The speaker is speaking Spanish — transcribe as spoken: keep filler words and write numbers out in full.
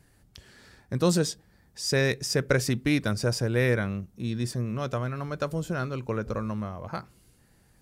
Entonces, se, se precipitan, se aceleran y dicen, no, esta vaina no me está funcionando, el colesterol no me va a bajar.